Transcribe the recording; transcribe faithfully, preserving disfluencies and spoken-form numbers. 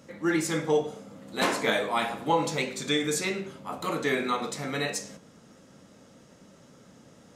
Really simple. Let's go. I have one take to do this in. I've got to do it in under ten minutes.